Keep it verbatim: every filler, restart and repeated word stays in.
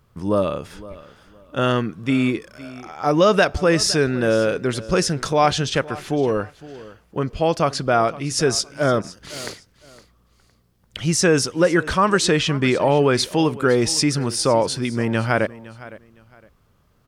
love. Um, the I love that place in uh, there's a place in Colossians chapter four when Paul talks about, he says, um, he says, let your conversation be always full of grace, seasoned with salt, so that you may know how to